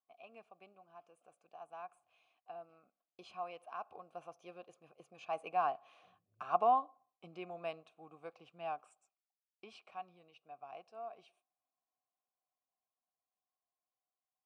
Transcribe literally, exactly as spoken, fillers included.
eine enge Verbindung hattest, dass du da sagst, ähm, ich hau jetzt ab und was aus dir wird, ist mir, ist mir scheißegal. Aber in dem Moment, wo du wirklich merkst, ich kann hier nicht mehr weiter, ich